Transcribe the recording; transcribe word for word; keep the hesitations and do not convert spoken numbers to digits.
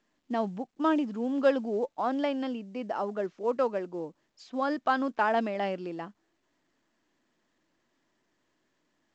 ನಾವ್ ಬುಕ್ ಮಾಡಿದ್ ರೂಮ್‌ಗಳ್ಗೂ ಆನ್‌ಲೈನ್‌ನಲ್ ಇದ್ದಿದ್ ಅವ್ಗಳ್ ಫೋಟೋಗಳ್ಗೂ ಸ್ವಲ್ಪನೂ ತಾಳಮೇಳ ಇರ್ಲಿಲ್ಲ.